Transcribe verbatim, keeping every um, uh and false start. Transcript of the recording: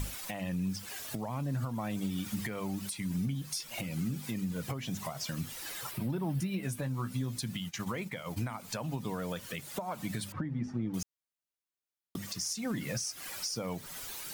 and Ron and Hermione go to meet him in the potions classroom. Little D is then revealed to be Draco, not Dumbledore like they thought, because previously it was to Sirius. So